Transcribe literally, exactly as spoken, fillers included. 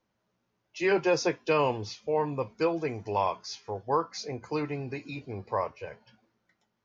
Geodesic domes form the building blocks for works including the Eden Project.